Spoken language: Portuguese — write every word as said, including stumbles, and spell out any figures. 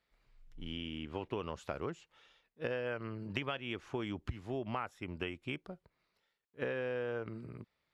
e voltou a não estar hoje. Um, Di Maria foi o pivô máximo da equipa. Um,